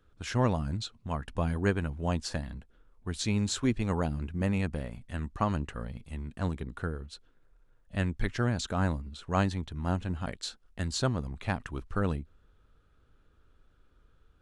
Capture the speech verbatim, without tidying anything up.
The shorelines, marked by a ribbon of white sand, were seen sweeping around many a bay and promontory in elegant curves, and picturesque islands rising to mountain heights, and some of them capped with pearly